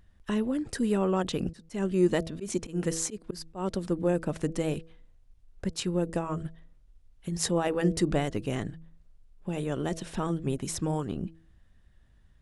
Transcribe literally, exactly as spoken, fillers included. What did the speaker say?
I went to your lodging to tell you that visiting the sick was part of the work of the day, but you were gone, and so I went to bed again, where your letter found me this morning.